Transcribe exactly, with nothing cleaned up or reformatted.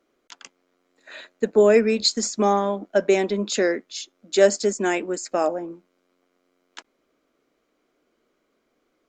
The boy reached the small, abandoned church just as night was falling.